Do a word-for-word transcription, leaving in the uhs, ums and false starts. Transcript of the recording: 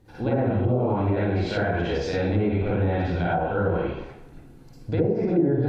land a blow on the enemy strategist and maybe put an end to the battle early. Basically, you're